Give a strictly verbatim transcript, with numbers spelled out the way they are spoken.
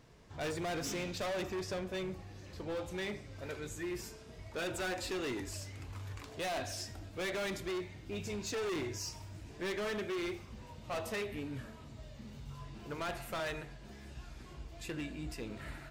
As you might have seen, Charlie threw something towards me, and it was these Bird's Eye chilies. Yes, we're going to be eating chilies. We're going to be partaking in a mighty fine chili eating.